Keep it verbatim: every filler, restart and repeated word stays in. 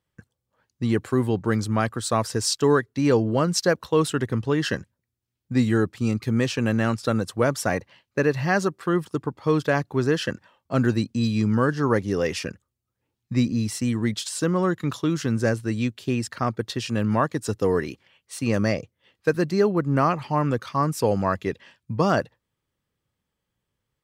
The approval brings Microsoft's historic deal one step closer to completion. The European Commission announced on its website that it has approved the proposed acquisition under the E U merger regulation. The E C reached similar conclusions as the U K's Competition and Markets Authority, C M A, that the deal would not harm the console market, but